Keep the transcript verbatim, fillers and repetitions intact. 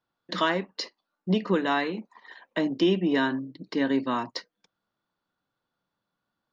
betreibt Nikolai ein Debian-Derivat.